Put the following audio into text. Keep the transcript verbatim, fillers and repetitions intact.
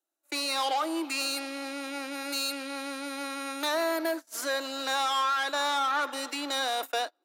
في ريب مما نزلنا على عبدنا